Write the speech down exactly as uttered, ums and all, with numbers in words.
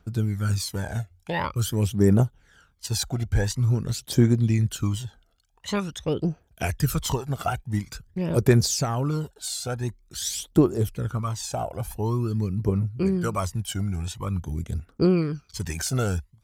Og da vi var i Sverige, ja. hos vores venner, så skulle de passe en hund, og så tykkede den lige en tusse. Så fortrød den. Ja, det fortrød den ret vildt. Ja. Og den savlede, så det stod efter, der kom bare savl og frode ud af munden på den. Mm. Det var bare sådan tyve minutter, så var den god igen. Mm. Så det er ikke sådan noget